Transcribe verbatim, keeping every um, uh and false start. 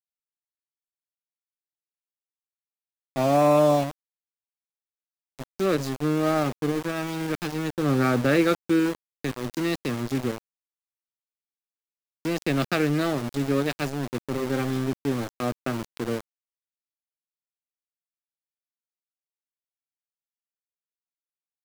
ああ、実は自分はプログラミング始めたのが大学生のいちねん生の授業、いちねん生の春の授業で初めてプログラミングっていうのを触ったんですけど、